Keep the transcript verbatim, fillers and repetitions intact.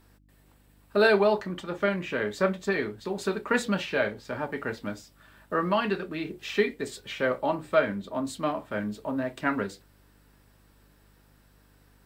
Hello, welcome to the phone show seventy-two. It's also the Christmas show, so happy Christmas. A reminder that we shoot this show on phones, on smartphones, on their cameras.